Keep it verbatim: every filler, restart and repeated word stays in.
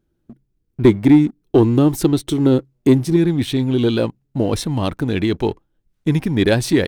Degree ഒന്നാം സെമസ്റ്ററിന് engineering വിഷയങ്ങളിലെല്ലാം മോശം mark നേടിയപ്പോ എനിക്ക് നിരാശയായി.